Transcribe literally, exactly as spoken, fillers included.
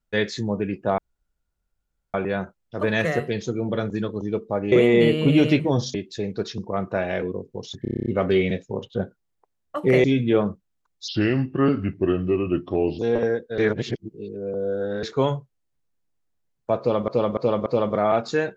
Decimo dell'Italia. A Ok, Venezia penso che un branzino così lo paghi. E quindi io ti quindi, consiglio centocinquanta euro, forse ti va bene, forse. ok, E consiglio, sempre di prendere le cose. eh, eh, eh, esco, fatto la, fatto la, fatto la, fatto la brace,